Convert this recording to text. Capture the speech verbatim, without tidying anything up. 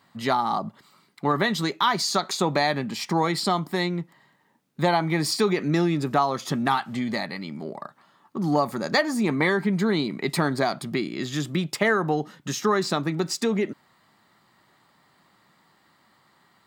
job where eventually I suck so bad and destroy something that I'm going to still get millions of dollars to not do that anymore. I would love for that. That is the American dream, it turns out to be, is just be terrible, destroy something, but still get